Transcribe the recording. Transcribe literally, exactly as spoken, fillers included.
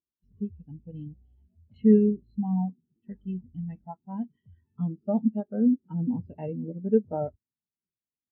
because I'm putting two small turkeys in my crock pot. Um, salt and pepper. I'm also adding a little bit of